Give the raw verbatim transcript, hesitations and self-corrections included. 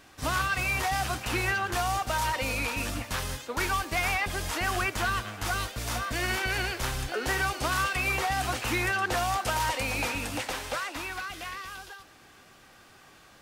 Money never killed nobody, so we gon' dance until we drop, drop, drop. Mm, a little money never killed nobody.